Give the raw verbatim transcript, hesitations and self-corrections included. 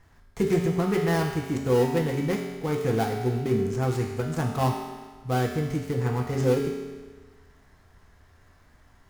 Thị trường chứng khoán Việt Nam thì chỉ số vê en Index quay trở lại vùng đỉnh giao dịch vẫn giằng co, và trên thị trường hàng hóa thế giới thì